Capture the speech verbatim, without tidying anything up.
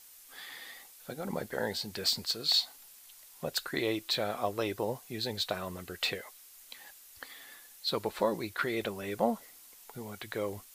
If I go to my bearings and distances, let's create uh, a label using style number two. So before we create a label, we want to go